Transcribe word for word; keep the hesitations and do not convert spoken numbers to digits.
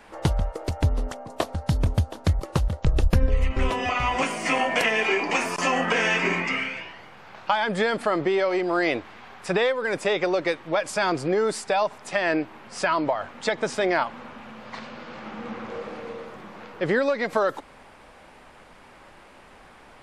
Hi, I'm Jim from B O E Marine. Today we're going to take a look at Wet Sound's new Stealth ten soundbar. Check this thing out. If you're looking for a